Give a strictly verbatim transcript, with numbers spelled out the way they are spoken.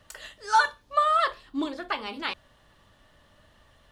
เลิศมากมึงจะแต่งงานที่ไหน